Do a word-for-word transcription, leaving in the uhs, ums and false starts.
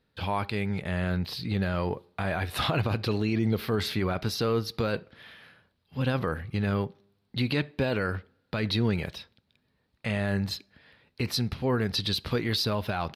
talking, and, you know, I, I've thought about deleting the first few episodes, but whatever, you know, you get better by doing it. And it's important to just put yourself out